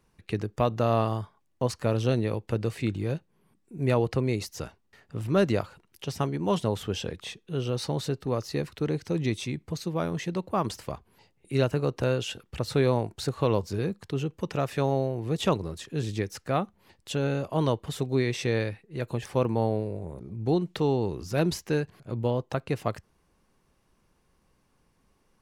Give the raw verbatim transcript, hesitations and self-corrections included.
kiedy pada oskarżenie o pedofilię, miało to miejsce. W mediach czasami można usłyszeć, że są sytuacje, w których to dzieci posuwają się do kłamstwa. I dlatego też pracują psycholodzy, którzy potrafią wyciągnąć z dziecka, czy ono posługuje się jakąś formą buntu, zemsty, bo takie fakty